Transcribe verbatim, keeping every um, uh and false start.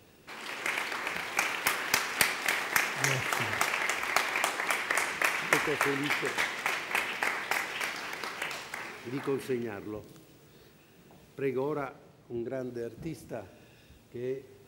Grazie. Sono felice di consegnarlo. Prego ora un grande artista che